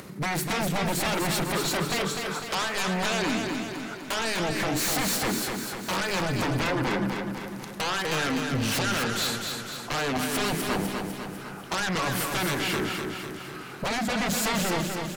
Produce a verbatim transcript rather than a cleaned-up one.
These things we decided we should put. So first, I am ready. I am consistent. I am devoted. I am generous. I am faithful. I am a finisher. These are decisions